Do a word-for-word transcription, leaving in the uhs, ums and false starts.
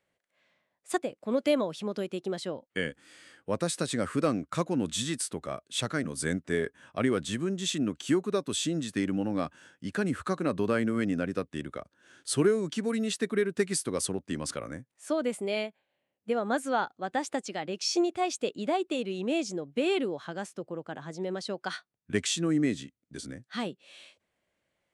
さて、このテーマを紐解いていきましょう。ええ、私たちが普段過去の事実とか社会の前提、あるいは自分自身の記憶だと信じているものがいかに深くな土台の上に成り立っているか、それを浮き彫りにしてくれるテキストが揃っていますからね。そうですね。ではまずは私たちが歴史に対して抱いているイメージのベールを剥がすところから始めましょうか。歴史のイメージですね。はい。